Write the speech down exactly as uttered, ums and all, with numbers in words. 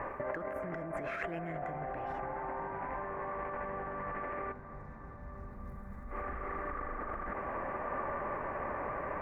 Dutzenden sich schlängelnden Bächen.